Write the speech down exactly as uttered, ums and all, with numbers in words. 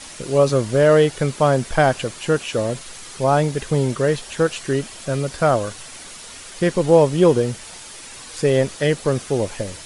It was a very confined patch of churchyard lying between Grace Church Street and the tower, capable of yielding, say, an apronful of hay.